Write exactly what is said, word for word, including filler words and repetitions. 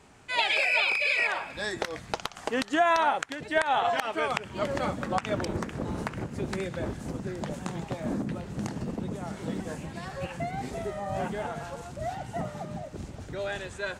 There you go. Good job. Good job. Good job. Lock elbows. Tilt your head back. Tilt your head back. Big ass. Big ass. There you go. Good job. Go, N S F.